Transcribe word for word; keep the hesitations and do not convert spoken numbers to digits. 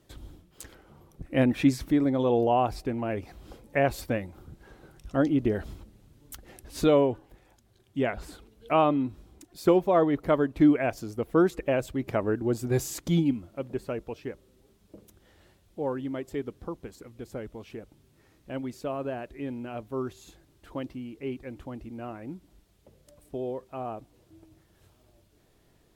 And she's feeling a little lost in my S thing. Aren't you, dear? So, yes. Um, so far we've covered two S's. The first S we covered was the scheme of discipleship. Or you might say the purpose of discipleship. And we saw that in uh, verse twenty-eight and twenty-nine. For uh,